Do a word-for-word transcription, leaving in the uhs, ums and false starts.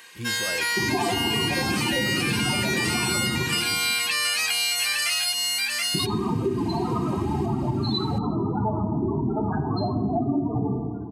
he's like,